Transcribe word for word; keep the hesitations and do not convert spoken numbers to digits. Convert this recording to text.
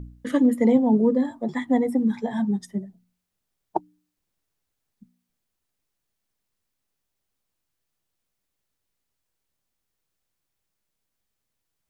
الصفة المثالية موجودة ولا احنا لازم نخلقها بنفسنا؟